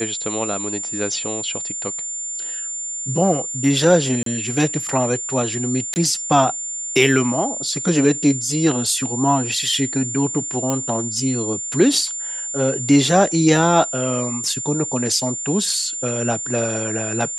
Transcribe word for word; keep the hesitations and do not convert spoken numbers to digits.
justement la monétisation sur TikTok? Bon, déjà, je, je vais être franc avec toi. Je ne maîtrise pas tellement. Ce que je vais te dire, sûrement, je suis sûr que d'autres pourront t'en dire plus. Euh, déjà, il y a euh, ce que nous connaissons tous, euh, la, la, la, la-